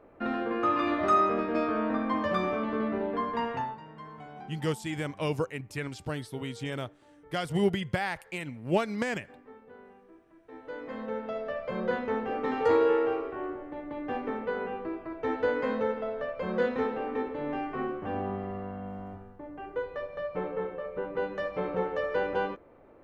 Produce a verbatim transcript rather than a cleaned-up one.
You can go see them over in Denham Springs, Louisiana. Guys, we will be back in one minute.